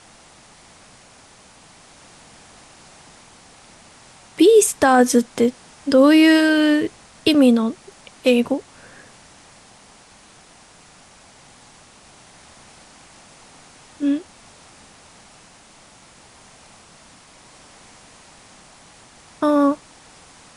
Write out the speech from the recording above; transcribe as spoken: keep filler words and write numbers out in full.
ビースターズってどういう意味の英語？んああー、